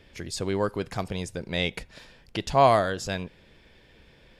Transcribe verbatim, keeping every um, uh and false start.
So we work with companies that make guitars and